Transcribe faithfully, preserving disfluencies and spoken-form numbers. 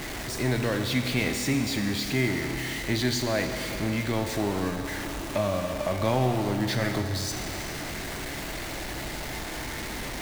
It's in the darkness, you can't see, so you're scared. It's just like when you go for uh, a goal, or you're trying to go for